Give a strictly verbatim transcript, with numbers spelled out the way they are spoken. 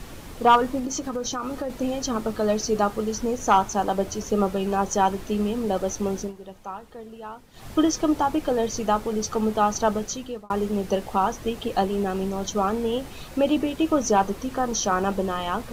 रावलपिंडी से खबर शामिल करते हैं, जहां पर कलर सीधा पुलिस ने सात साल बच्ची से मुबैना ज्यादती में मुलव्वस मुलजिम गिरफ्तार कर लिया। पुलिस के मुताबिक कलर सीधा पुलिस को मुतासरा बच्ची के वालिद ने दरख्वास्त दी कि अली नामी नौजवान ने मेरी बेटी को ज्यादती का निशाना बनाया।